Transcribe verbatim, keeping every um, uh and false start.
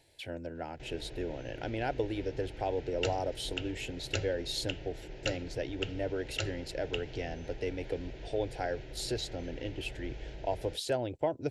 turn, they're not just doing it. I mean, I believe that there's probably a lot of solutions to very simple things that you would never experience ever again, but they make a whole entire system and industry off of selling farm. The